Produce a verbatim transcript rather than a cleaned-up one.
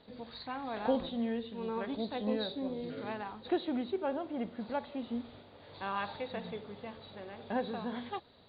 Pour ça, voilà. Continuer, s'il vous plaît. On a envie que ça continue, voilà. Est-ce que celui-ci, par exemple, il est plus plat que celui-ci? Alors après, ça, c'est le côté artisanal. Ah, c'est ça.